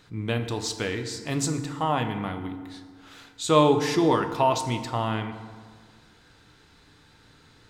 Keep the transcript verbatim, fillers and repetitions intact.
mental space and some time in my weeks. So sure, it cost me time.